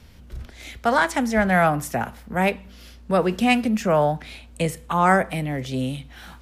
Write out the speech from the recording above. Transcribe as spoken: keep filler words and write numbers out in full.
But a lot of times they're on their own stuff, right? What we can control is our energy,